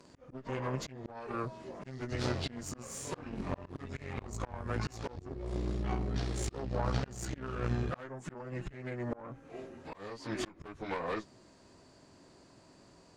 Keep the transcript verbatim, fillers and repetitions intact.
with the anointing water in the name of Jesus. The pain is gone. I just felt a warmness here and I don't feel any pain anymore. I asked him to pray for my eyes.